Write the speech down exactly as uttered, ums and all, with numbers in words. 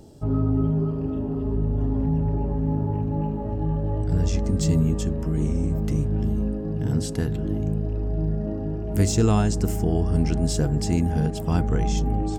And as you continue to breathe deeply and steadily, visualize the four hundred seventeen hertz vibrations